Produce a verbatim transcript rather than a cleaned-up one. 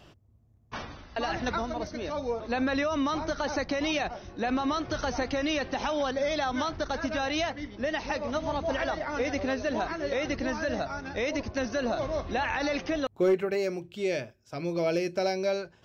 لا احنا بهم رسميه. لما اليوم منطقه سكنيه لما منطقه سكنيه تحول الى منطقه تجاريه لنا حق نظره في الاعلام. ايدك نزلها ايدك نزلها ايدك تنزلها لا على الكل. குவைட்டுடைய முக்கிய சமூக வலைத்தளங்கள்